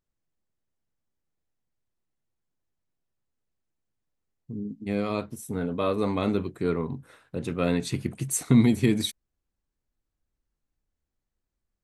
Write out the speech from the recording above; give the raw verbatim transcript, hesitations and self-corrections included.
Ya haklısın, hani bazen ben de bakıyorum acaba hani çekip gitsem mi diye